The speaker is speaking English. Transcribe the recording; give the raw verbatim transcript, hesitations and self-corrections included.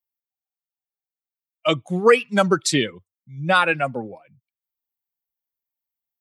a great number two, not a number one.